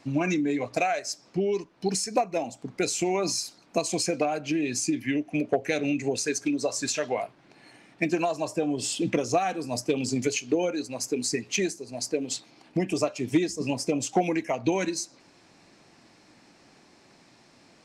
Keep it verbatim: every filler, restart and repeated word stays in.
um ano e meio atrás, por, por cidadãos, por pessoas da sociedade civil, como qualquer um de vocês que nos assiste agora. Entre nós, nós temos empresários, nós temos investidores, nós temos cientistas, nós temos muitos ativistas, nós temos comunicadores.